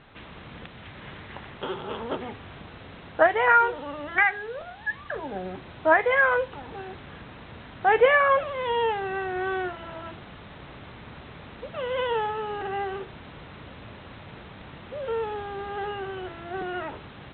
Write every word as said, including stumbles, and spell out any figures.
Lie down. Lie down. Lie down.